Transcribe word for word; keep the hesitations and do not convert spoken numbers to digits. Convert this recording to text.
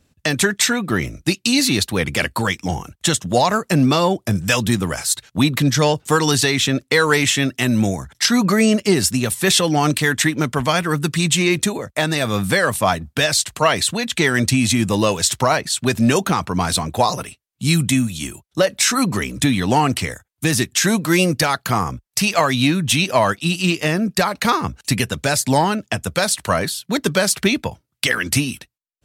Enter TruGreen, the easiest way to get a great lawn. Just water and mow, and they'll do the rest. Weed control, fertilization, aeration, and more. TruGreen is the official lawn care treatment provider of the P G A Tour, and they have a verified best price, which guarantees you the lowest price with no compromise on quality. You do you. Let TruGreen do your lawn care. Visit True Green dot com, T R U G R E E N dot com, to get the best lawn at the best price with the best people. Guaranteed.